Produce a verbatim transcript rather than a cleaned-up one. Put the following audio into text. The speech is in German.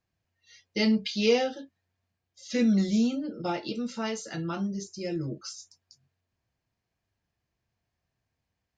Denn Pierre Pfimlin war ebenfalls ein Mann des Dialogs.